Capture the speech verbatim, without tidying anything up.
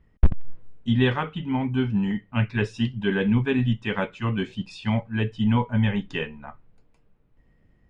Il est rapidement devenu un classique de la nouvelle littérature de fiction latino-américaine.